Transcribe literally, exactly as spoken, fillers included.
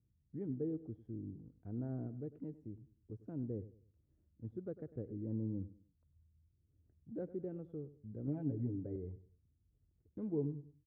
Wiem bɛyɛ kusuu anaa bɛka si osiane dɛ nsu bɛkata ewia n'enyim. Da fida no so dɛmaa na wiem bɛyɛ. Mbom